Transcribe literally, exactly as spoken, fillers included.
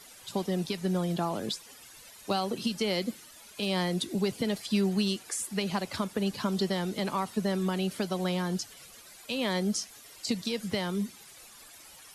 told him, give the million dollars. Well, he did. And within a few weeks, they had a company come to them and offer them money for the land and to give them